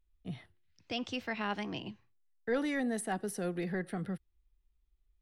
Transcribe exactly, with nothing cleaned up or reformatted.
Yeah. Thank you for having me. Earlier in this episode, we heard from Professor